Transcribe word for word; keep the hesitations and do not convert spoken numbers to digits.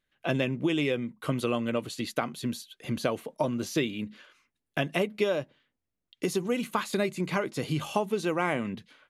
And then William comes along and obviously stamps him, himself on the scene. And Edgar is a really fascinating character. He hovers around